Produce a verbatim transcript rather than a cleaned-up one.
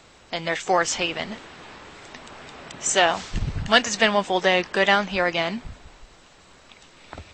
and there's Forest Haven. So, once it's been one full day, go down here again.